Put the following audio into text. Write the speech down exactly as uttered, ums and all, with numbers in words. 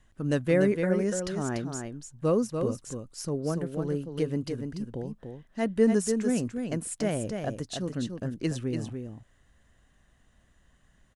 From the very, the very earliest, earliest times, times, those books, books so wonderfully, so wonderfully given, given to the people, people had been, had the, strength been the strength and stay, and stay of the children of, the children of Israel. Israel.